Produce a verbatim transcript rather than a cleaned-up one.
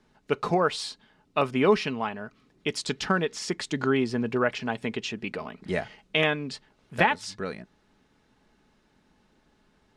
the course of the ocean liner, it's to turn it six degrees in the direction I think it should be going. Yeah. And that's that brilliant.